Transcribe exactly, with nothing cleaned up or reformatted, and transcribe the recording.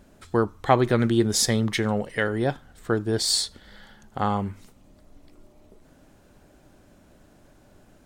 we're probably going to be in the same general area for this um,